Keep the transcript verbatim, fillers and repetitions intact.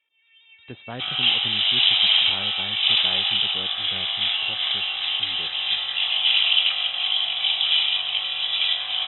Des Weiteren organisierte sie zahlreiche Reisen bedeutender Synthesists-Industrie.